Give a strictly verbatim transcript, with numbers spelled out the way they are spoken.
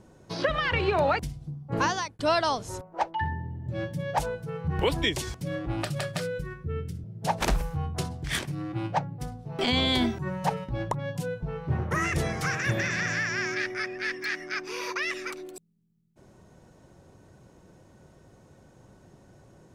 Mario! I like turtles. What's this? Eh.